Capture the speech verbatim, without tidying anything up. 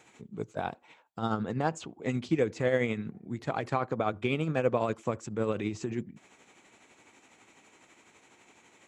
with that. Um, and that's in Ketotarian, we t- I talk about gaining metabolic flexibility. So